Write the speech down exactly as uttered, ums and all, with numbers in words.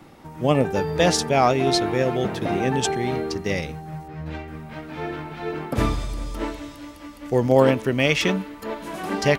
one of the best values available to the industry today. For more information,